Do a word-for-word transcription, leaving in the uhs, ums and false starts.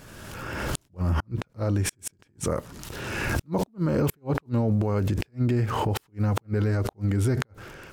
Bwana Hunt alisisitiza. Makumi maelfu ya watu wameombwa wajitenge, hofu inapoendelea kuongezeka